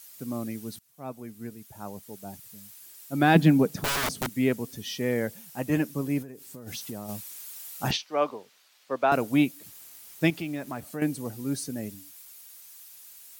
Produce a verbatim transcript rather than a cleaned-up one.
testimony was probably really powerful back then. Imagine what Thomas would be able to share. I didn't believe it at first, y'all. I struggled for about a week thinking that my friends were hallucinating.